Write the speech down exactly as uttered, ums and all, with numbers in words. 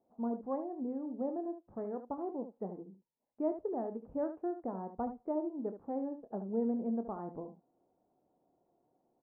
my brand new Women of Prayer Bible study. Get to know the character of God by studying the prayers of women in the Bible.